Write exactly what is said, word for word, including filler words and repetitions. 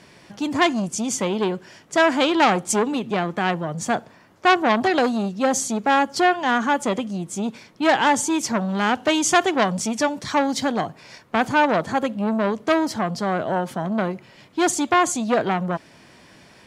見他兒子死了，就起來剿滅猶大王室。但王的女兒約示巴將亞哈謝的兒子約阿斯從那被殺的王子中偷出來，把他和他的乳母都藏在臥房裏。約示巴是約蘭王